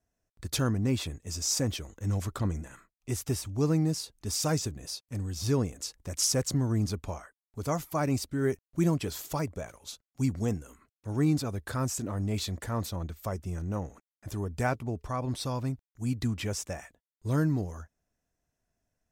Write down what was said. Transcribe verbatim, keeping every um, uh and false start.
Determination is essential in overcoming them. It's this willingness, decisiveness, and resilience that sets Marines apart. With our fighting spirit, we don't just fight battles, we win them. Marines are the constant our nation counts on to fight the unknown. And through adaptable problem solving, we do just that. Learn more